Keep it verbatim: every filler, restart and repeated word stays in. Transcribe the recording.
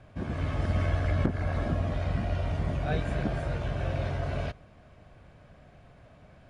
はい、すいません。